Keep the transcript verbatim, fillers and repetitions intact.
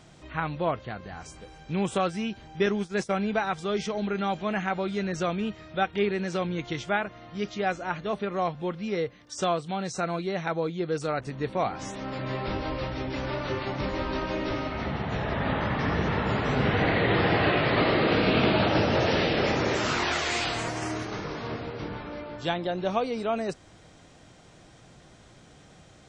هموار کرده است. نوسازی، بروزرسانی و افزایش عمر ناوگان هوایی نظامی و غیر نظامی کشور یکی از اهداف راهبردی سازمان صنایع هوایی وزارت دفاع است. جنگنده های ایران